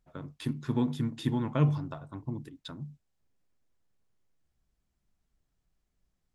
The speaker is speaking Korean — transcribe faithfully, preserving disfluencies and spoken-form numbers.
약간 기, 그거 기, 기본을 깔고 간다. 약간 그런 것들 있잖아.